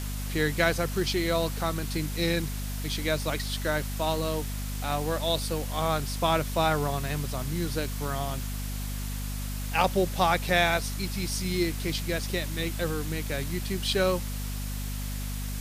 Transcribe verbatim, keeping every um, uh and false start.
here, guys. I appreciate you all commenting in. Make sure you guys like, subscribe, follow. Uh, we're also on Spotify. We're on Amazon Music. We're on Apple Podcasts, et cetera. In case you guys can't make ever make a YouTube show.